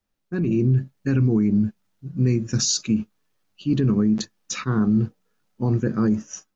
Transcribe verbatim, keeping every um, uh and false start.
Hynny er mwyn neu ddysgu, hyd yn oed tan ond fe aeth.